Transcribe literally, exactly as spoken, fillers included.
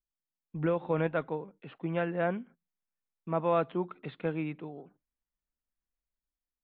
Blog honetako eskuinaldean mapa batzuk eskegi ditugu.